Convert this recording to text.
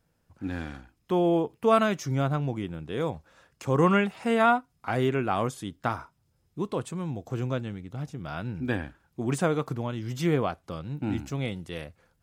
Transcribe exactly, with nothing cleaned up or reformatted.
네. 또, 또 하나의 중요한 항목이 있는데요. 결혼을 해야 아이를 낳을 수 있다. 이것도 어쩌면 뭐 고정관념이기도 하지만 네. 우리 사회가 그동안에 유지해왔던 음. 일종의 이제